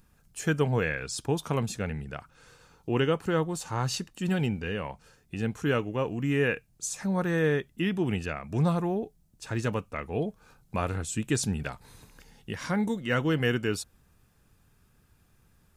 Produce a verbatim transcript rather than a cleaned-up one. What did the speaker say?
최동호의 스포츠 칼럼 시간입니다. 올해가 프로야구 사십 주년인데요. 이젠 프로야구가 우리의 생활의 일부분이자 문화로 자리 잡았다고 말을 할 수 있겠습니다. 이 한국 야구에 매료돼서